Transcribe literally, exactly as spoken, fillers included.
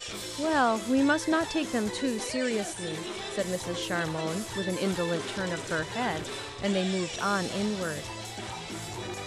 Well, we must not take them too seriously, said Missus Charmon with an indolent turn of her head, and they moved on inward.